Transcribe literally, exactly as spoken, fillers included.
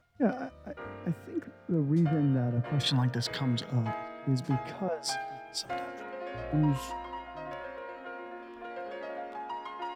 Yeah, I, I think the reason that a question like this comes up is because sometimes we use